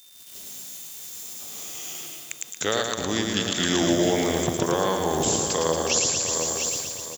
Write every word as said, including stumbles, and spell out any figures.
Как выбить Леона в Бравл Старс?